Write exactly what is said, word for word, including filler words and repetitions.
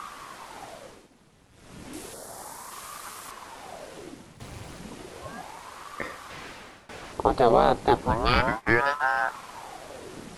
แต่ว่าแต่ผลงาน